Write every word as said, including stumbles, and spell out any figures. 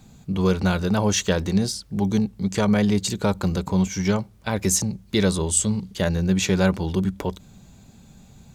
Duvarın Ardına hoş geldiniz. Bugün mükemmelliyetçilik hakkında konuşacağım. Herkesin biraz olsun kendinde bir şeyler bulduğu bir podcast.